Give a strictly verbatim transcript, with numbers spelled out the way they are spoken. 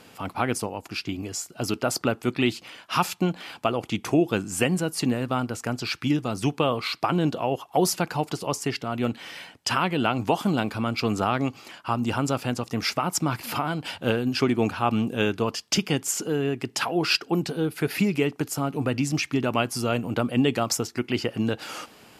Frank Pagelsdorf aufgestiegen ist. Also das bleibt wirklich haften, weil auch die Tore sensationell waren. Das ganze Spiel war super spannend, auch ausverkauftes Ostseestadion. Tagelang, wochenlang kann man schon sagen, haben die Hansa-Fans auf dem Schwarzmarkt fahren, äh, Entschuldigung, haben äh, dort Tickets äh, getauscht und äh, für viel Geld bezahlt, um bei diesem Spiel dabei zu sein. Und am Ende gab es das glückliche Ende.